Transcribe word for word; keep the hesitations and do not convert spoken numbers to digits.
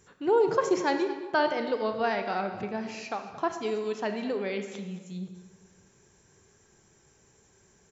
No, because you suddenly turn and look over, I got a bigger shock. Cause you suddenly look very sleazy.